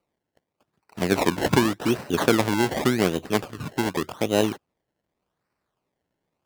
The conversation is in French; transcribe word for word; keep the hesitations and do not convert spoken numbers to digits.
Avec ce dispositif, les salariés signent avec l'entreprise de travail